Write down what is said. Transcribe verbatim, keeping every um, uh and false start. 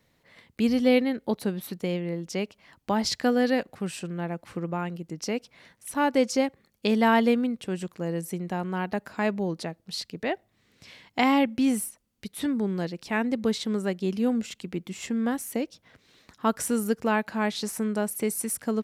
Birilerinin otobüsü devrilecek, başkaları kurşunlara kurban gidecek, sadece el alemin çocukları zindanlarda kaybolacakmış gibi. Eğer biz bütün bunları kendi başımıza geliyormuş gibi düşünmezsek, haksızlıklar karşısında sessiz kalıp